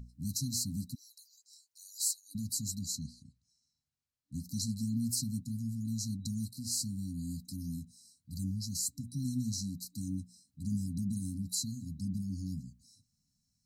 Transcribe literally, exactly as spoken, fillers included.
Večer se vykládala do do šachy. Někteří dělníci vypravovali za daleký severní kraj, kde může spokojeně žít ten, kdo má dobré ruce a dobrou hlavu.